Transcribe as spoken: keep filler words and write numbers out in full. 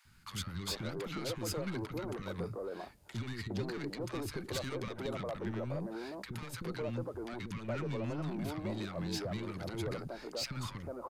Cosa que si no fuera responsable le pone el problema. Y yo le dije, yo creo que puedo hacer, que si yo para la película para mí mismo, que puedo hacer para que por lo menos mi mundo, mi familia, mis amigos, lo que tengo que sea mejor.